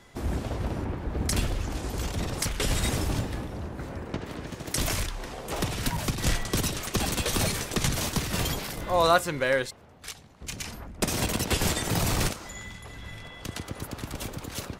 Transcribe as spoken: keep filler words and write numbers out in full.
Oh, that's embarrassing.